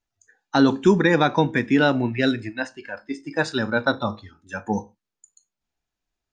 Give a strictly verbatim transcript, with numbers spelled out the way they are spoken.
A l'octubre va competir al Mundial de Gimnàstica Artística celebrat a Tòquio, Japó.